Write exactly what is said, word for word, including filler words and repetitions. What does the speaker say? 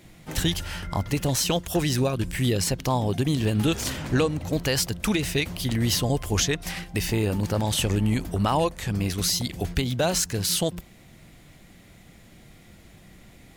En détention provisoire depuis septembre deux mille vingt-deux, l'homme conteste tous les faits qui lui sont reprochés, des faits notamment survenus au Maroc mais aussi au Pays Basque. Son